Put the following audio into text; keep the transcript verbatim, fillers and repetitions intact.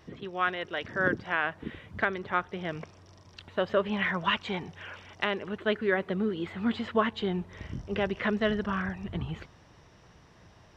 He wanted like her to come and talk to him. So Sophie and I are watching, and it was like we were at the movies, and we're just watching, and Gabby comes out of the barn, and he's